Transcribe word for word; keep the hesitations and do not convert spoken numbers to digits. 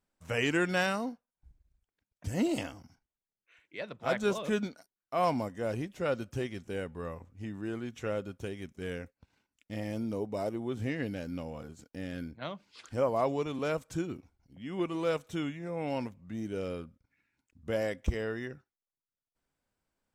Vader now? Damn. Yeah, the black I just glove. couldn't. Oh, my God. He tried to take it there, bro. He really tried to take it there. And nobody was hearing that noise. And, no? hell, I would have left, too. You would have left, too. You don't want to be the bag carrier.